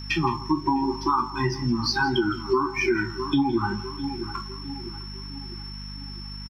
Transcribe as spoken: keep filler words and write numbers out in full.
Professional football club based in Sandhurst, Berkshire, England.